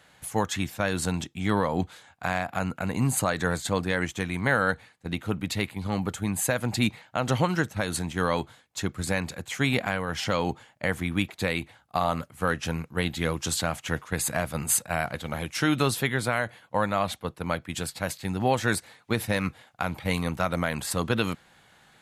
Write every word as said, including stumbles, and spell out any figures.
forty thousand euro. Uh, and an insider has told the Irish Daily Mirror that he could be taking home between seventy and one hundred thousand euro to present a three-hour show every weekday on Virgin Radio just after Chris Evans. Uh, I don't know how true those figures are or not, but they might be just testing the waters with him and paying him that amount. So a bit of a